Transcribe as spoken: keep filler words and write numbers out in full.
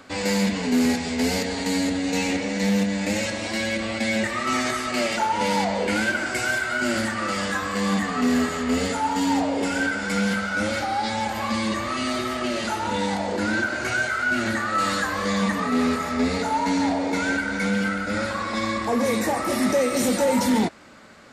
I wake up every day is a daydream.